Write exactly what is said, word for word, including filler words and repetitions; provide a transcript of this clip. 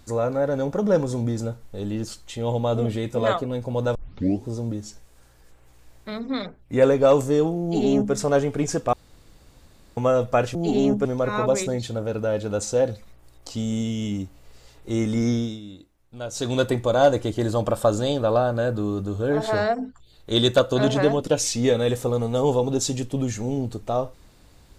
lá não era nenhum problema os zumbis, né? Eles tinham arrumado um jeito lá não. que não incomodava os zumbis. Uhum. E é legal ver o, e... o personagem principal. Uma parte que me marcou bastante, na verdade, da série. Que ele... Na segunda temporada, que é que eles vão pra fazenda lá, né, do, do Herschel, uhum. ele tá todo uhum. de democracia, né? Ele falando, não, vamos decidir tudo junto e tal.